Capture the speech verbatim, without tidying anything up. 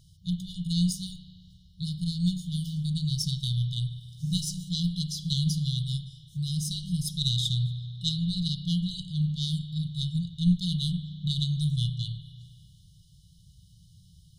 introduce the agreement filed under the nasal cavity. This fact explains why the nasal respiration can be rapidly impaired or even impeded during the breathing.